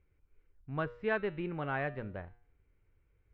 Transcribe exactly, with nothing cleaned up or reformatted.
मस्सेआ दे दिन मनाया जंदा ऐ।